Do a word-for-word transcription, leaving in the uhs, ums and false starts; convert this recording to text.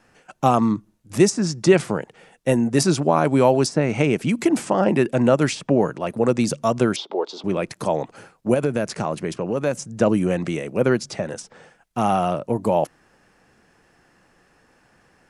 Um, this is different. And this is why we always say, hey, if you can find a, another sport, like one of these other sports, as we like to call them, whether that's college baseball, whether that's W N B A, whether it's tennis uh, or golf,